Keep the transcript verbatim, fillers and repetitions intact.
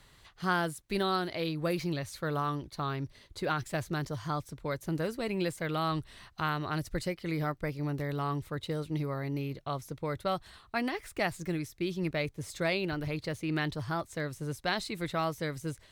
has been on a waiting list for a long time to access mental health supports, and those waiting lists are long, um, and it's particularly heartbreaking when they're long for children who are in need of support. Well, our next guest is going to be speaking about the strain on the H S E mental health services, especially for child services,